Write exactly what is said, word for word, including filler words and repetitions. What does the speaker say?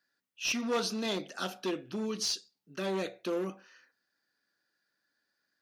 She was named after Board's director,